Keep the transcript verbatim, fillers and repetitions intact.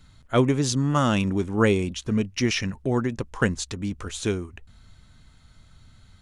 Out of his mind with rage, the magician ordered the prince to be pursued.